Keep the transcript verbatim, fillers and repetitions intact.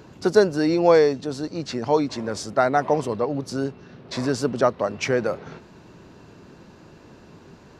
这阵子因为就是疫情后疫情的时代，那公所的物资其实是比较短缺的。